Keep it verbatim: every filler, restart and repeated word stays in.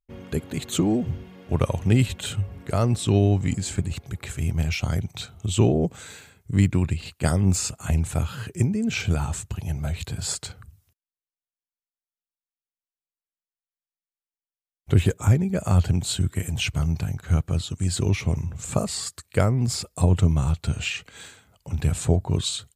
Deck dich zu oder auch nicht, ganz so, wie es für dich bequem erscheint. So, wie du dich ganz einfach in den Schlaf bringen möchtest. Durch einige Atemzüge entspannt dein Körper sowieso schon fast ganz automatisch und der Fokus